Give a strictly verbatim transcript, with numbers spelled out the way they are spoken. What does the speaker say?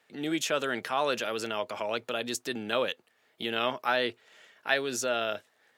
knew each other in college. I was an alcoholic, but I just didn't know it. You know, I, I was, uh,